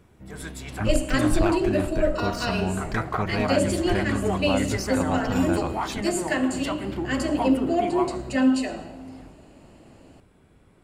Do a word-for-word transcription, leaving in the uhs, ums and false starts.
Nella parte del percorso a monte correva l'estremo intervallo scavato nella roccia.